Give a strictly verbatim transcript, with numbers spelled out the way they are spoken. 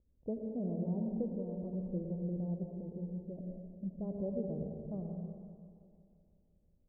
Just then a lattice of lamp on the table made all the children skip, and stopped everybody, Tom.